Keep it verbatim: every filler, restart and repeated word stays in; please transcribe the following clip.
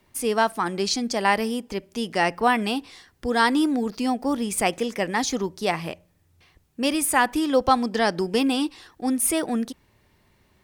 सेवा फाउंडेशन चला रही तृप्ति गायकवाड़ ने पुरानी मूर्तियों को रिसाइकिल करना शुरू किया है। मेरी साथी लोपामुद्रा दुबे ने उनसे उनकी